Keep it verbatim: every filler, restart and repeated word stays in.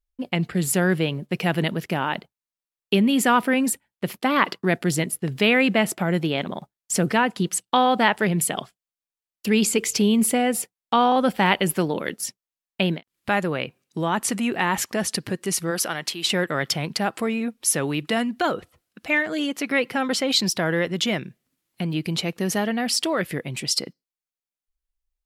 and preserving the covenant with God. In these offerings, the fat represents the very best part of the animal, so God keeps all that for himself. three sixteen says, "All the fat is the Lord's." Amen. By the way, lots of you asked us to put this verse on a t-shirt or a tank top for you, so we've done both. Apparently, it's a great conversation starter at the gym, and you can check those out in our store if you're interested.